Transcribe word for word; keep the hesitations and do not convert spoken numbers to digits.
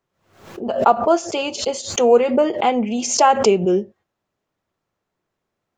The upper stage is storable and restartable.